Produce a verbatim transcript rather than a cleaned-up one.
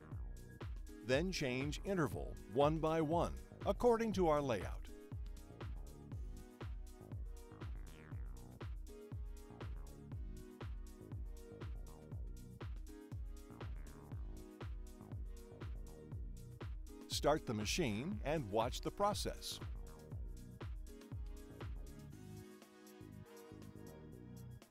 Then change interval one by one according to our layout. Start the machine and watch the process.